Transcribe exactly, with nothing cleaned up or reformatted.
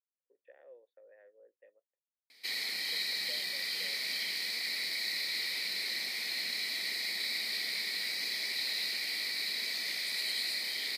escuchado o sabes algo del tema?